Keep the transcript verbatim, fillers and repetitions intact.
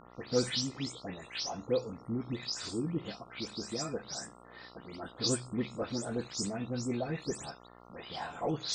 Das soll schließlich ein entspannter und möglichst fröhlicher Abschluss des Jahres sein, an dem man zurückblickt, was man alles gemeinsam geleistet hat, welche Herausforderungen